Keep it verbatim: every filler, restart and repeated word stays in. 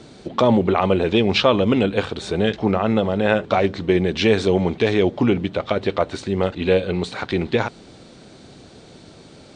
وقاموا بالعمل هذا، وان شاء الله من الاخر السنه تكون عندنا معناها قاعده البيانات جاهزه ومنتهيه، وكل البطاقات يقع تسليمها الى المستحقين نتاعها.